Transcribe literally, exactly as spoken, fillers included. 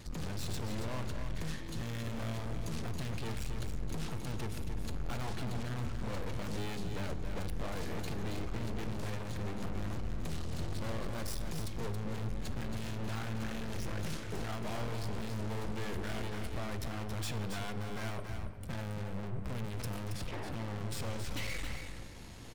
That's just who you are. And uh, I think if I think if I don't keep it down, but if I did, that that's probably it can be any given day that can be my man. So that's that's sports for me. And then dying man is like, you know, I've always been a little bit rowdy. There's probably times I should have died out, and plenty of times. Um, so.